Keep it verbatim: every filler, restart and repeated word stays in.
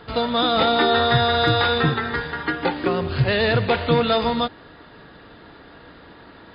काम खैर बटोलवमा